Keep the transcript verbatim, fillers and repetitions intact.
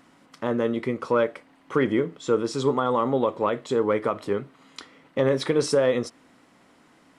and then you can click preview. So this is what my alarm will look like to wake up to. And it's going to say,